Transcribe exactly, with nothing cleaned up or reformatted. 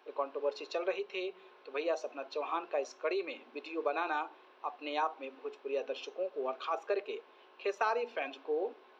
ये कंट्रोवर्सी चल रही थी। तो भैया सपना चौहान का इस कड़ी में वीडियो बनाना अपने आप में भोजपुरिया दर्शकों को और ख़ास करके खेसारी फैंस को